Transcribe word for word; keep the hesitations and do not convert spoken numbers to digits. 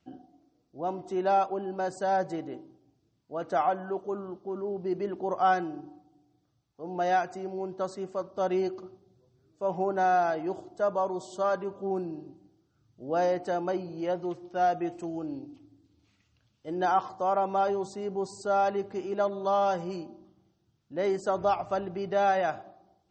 وامتلاء المساجد وتعلق القلوب بالقرآن، ثم يأتي منتصف الطريق فهنا يختبر الصادقون ويتميز الثابتون. إن أخطر ما يصيب السالك إلى الله ليس ضعف البداية